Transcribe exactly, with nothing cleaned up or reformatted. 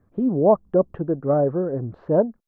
He walked up to the driver and said,